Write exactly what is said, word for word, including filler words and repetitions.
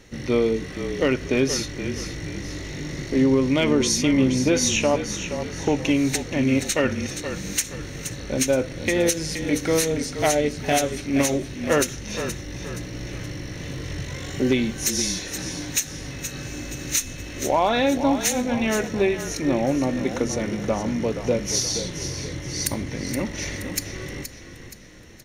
the earth is, you will never see me in this shop cooking any earth. And that is because I have no earth. Leads. Why I don't have any earth leads? No, not because I'm dumb, but that's something new.